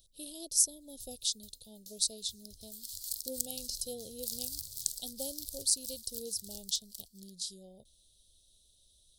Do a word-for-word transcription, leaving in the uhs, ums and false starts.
He had some affectionate conversation with him, remained till evening, and then proceeded to his mansion at Nijiô.